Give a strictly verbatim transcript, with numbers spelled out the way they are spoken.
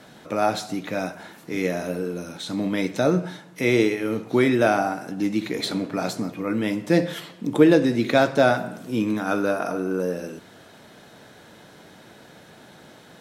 plastica e al Samo Metal, e quella dedicata, e Samoplast naturalmente, quella dedicata in, al, al